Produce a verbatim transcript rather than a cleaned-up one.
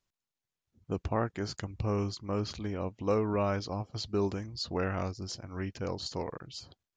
The park is composed mostly of low-rise office buildings, warehouses and retail stores.